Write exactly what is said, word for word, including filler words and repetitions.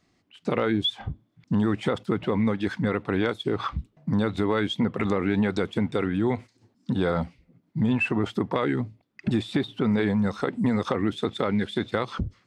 Стараюсь не участвовать во многих мероприятиях, не отзываюсь на предложение дать интервью. Я меньше выступаю. Естественно, я не нахожусь в социальных сетях.